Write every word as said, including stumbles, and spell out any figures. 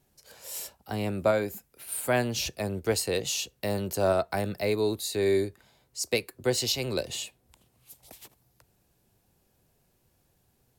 I am both French and British, and uh, I'm able to speak British English.